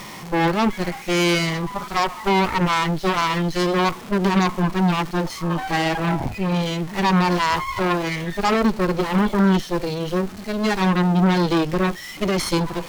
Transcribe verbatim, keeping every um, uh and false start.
lavoro perché purtroppo a maggio Angelo l'abbiamo accompagnato al cimitero e era malato, e, però lo ricordiamo con un sorriso perché lui era un bambino allegro ed è sempre